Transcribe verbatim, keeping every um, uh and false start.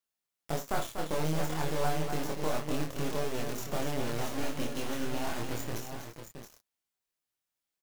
As such, foreigners underline the principle of being people with a scholar will not be given more emphasis.